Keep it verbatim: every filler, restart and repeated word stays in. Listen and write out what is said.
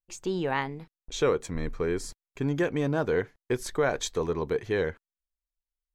sixty yuan. Show it to me, please. Can you get me another? It's scratched a little bit here.